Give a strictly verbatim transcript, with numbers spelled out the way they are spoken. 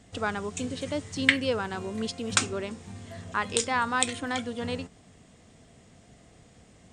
বানাবো, কিন্তু সেটা চিনি দিয়ে বানাবো মিষ্টি মিষ্টি করে। আর এটা আমার রিসোনার দুজনেরই